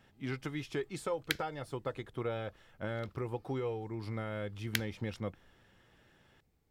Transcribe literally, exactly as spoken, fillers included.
I rzeczywiście, i są pytania, są takie, które e, prowokują różne dziwne i śmieszne